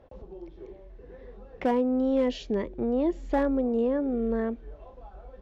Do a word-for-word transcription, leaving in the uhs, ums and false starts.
конечно несомненно